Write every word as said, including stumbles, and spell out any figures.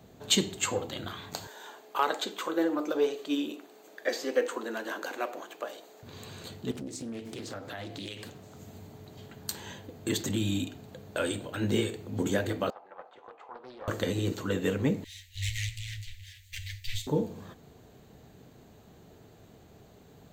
चित छोड़ देना। आरक्षित छोड़ देने का मतलब है कि ऐसी जगह छोड़ देना जहाँ घर ना पहुँच पाए। लेकिन इसी में एक केस आता है कि एक स्त्री एक अंधे बुढ़िया के पास अपने बच्चे को छोड़ गई और कह गई थोड़ी देर में को